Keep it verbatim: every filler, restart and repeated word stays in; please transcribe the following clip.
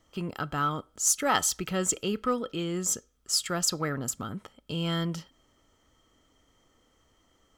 talking about stress because April is Stress Awareness Month, and